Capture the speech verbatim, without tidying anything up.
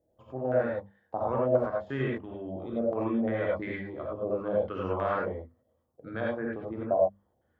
Ας πούμε, τα χρόνια μεταξύ του είναι πολύ νέοι αυτή, αυτό το, νέο, το ζευγάρι, μέχρι το τι είναι